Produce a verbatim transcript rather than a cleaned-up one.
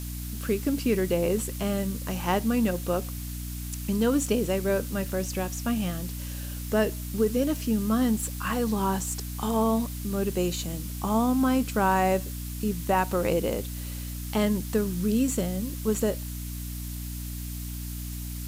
pre-computer days, and I had my notebook. In those days, I wrote my first drafts by hand, but within a few months, I lost all motivation. All my drive evaporated. And the reason was that